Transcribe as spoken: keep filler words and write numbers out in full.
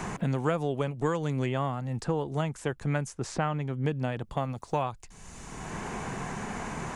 And the revel went whirlingly on, until at length there commenced the sounding of midnight upon the clock.